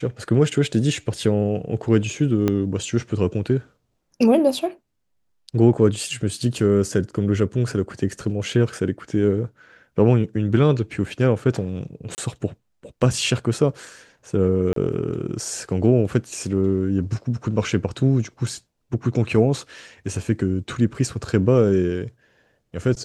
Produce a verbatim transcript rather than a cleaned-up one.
Genre, parce que moi, je, tu vois, je t'ai dit, je suis parti en, en Corée du Sud. Euh, bah, si tu veux, je peux te raconter. Oui, bien sûr. En gros, Corée du Sud, je me suis dit que ça allait être comme le Japon, que ça allait coûter extrêmement cher, que ça allait coûter euh, vraiment une, une blinde. Puis au final, en fait, on, on sort pour, pour pas si cher que ça. Ça, euh, c'est qu'en gros, en fait, c'est le, il y a beaucoup, beaucoup de marchés partout. Du coup, c'est beaucoup de concurrence. Et ça fait que tous les prix sont très bas. Et, et en fait,